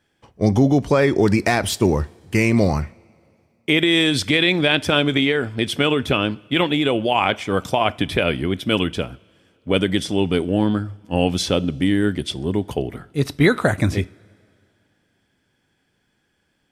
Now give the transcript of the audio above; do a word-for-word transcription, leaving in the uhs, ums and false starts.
on Google Play or the App Store. Game on. It is getting that time of the year. It's Miller time. You don't need a watch or a clock to tell you. It's Miller time. Weather gets a little bit warmer. All of a sudden, the beer gets a little colder. It's beer cracking season.